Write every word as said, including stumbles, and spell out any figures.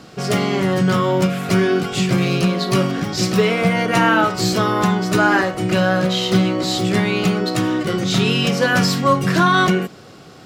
And old fruit trees will spit out songs like gushing streams, and Jesus will come.